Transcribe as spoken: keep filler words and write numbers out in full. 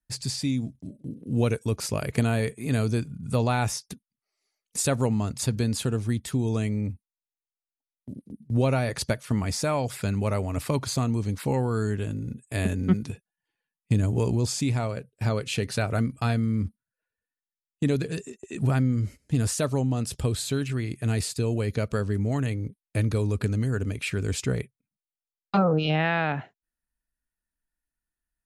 to see what it looks like. And I, you know, the the last several months have been sort of retooling what I expect from myself and what I want to focus on moving forward. And, and, you know, we'll, we'll see how it, how it shakes out. I'm, I'm, you know, I'm, you know, several months post surgery, and I still wake up every morning and go look in the mirror to make sure they're straight. Oh yeah.